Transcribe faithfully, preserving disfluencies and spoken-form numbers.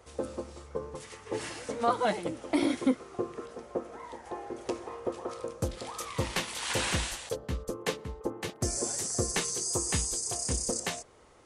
Moin.